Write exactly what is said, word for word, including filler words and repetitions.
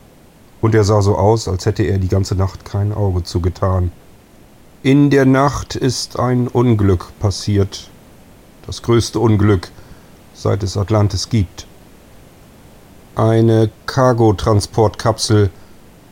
Und er sah so aus, als hätte er die ganze Nacht kein Auge zugetan. In der Nacht ist ein Unglück passiert. Das größte Unglück, seit es Atlantis gibt. Eine Cargotransportkapsel